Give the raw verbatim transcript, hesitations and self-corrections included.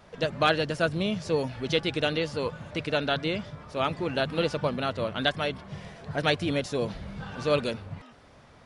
That bad just as me, so we just take it on this, so take it on that day. So I'm cool. That no disappointment at all, and that's my that's my teammate. So it's all good.